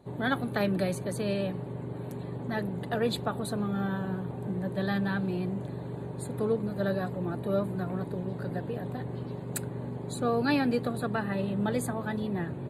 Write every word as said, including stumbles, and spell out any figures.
Wala akong time guys kasi nag-arrange pa ako sa mga nadala namin. So tulog na talaga ako, mga twelve na ako natulog kagabi ata. So ngayon dito ako sa bahay, malis ako kanina.